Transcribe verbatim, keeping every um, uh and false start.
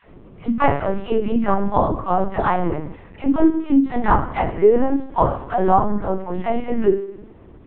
Despite achieving all across the island, people didn't turn up at various spots along the procession route.